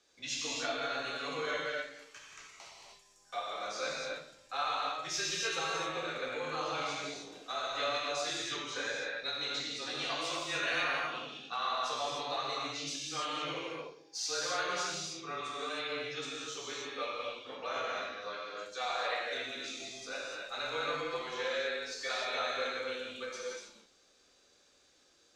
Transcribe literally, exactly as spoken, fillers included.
když koukáme na někoho, jak chápeme se, a vysedíte záměrem nebo na hračku a děláte si dobře nad něčím, co není absolutně reálný a co vám totálně větší sexuální hodnotu. Sledování snímků pro dospělé může způsobit velký problém, tak třeba erektilní dysfunkce, anebo jenom to, že zkrátka nebudete mít vůbec